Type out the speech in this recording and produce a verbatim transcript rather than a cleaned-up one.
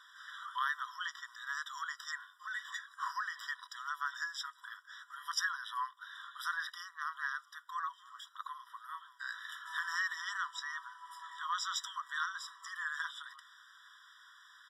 Mig med Hulliken, den havde et hul i kinden, Hulliken og hul i kinden, det var derfor han hed sådan der, og det fortæller jeg så om. Og så er det skægt med ham der, den Gunnar Olsen, der kommer fra Nørrebro. Han havde et Adams-æble, det var så stort, vi aldrig sådan det der der, så